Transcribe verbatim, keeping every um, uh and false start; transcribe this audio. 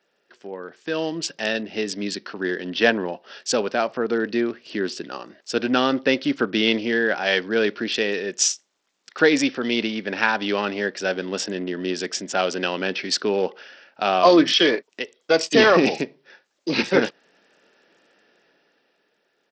for films and his music career in general. So without further ado, here's Danon. So Danon, thank you for being here. I really appreciate it. It's crazy for me to even have you on here because I've been listening to your music since I was in elementary school. Um, Holy shit. That's terrible.